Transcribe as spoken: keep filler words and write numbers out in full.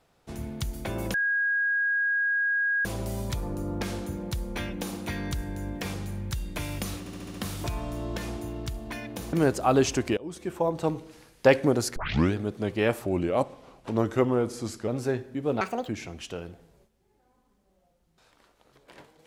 Wenn wir jetzt alle Stücke ausgeformt haben, decken wir das mit einer Gärfolie ab und dann können wir jetzt das Ganze über Nacht in den Kühlschrank stellen.